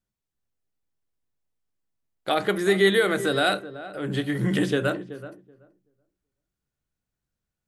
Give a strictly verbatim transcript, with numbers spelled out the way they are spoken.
Kanka bize geliyor mesela önceki gün geceden.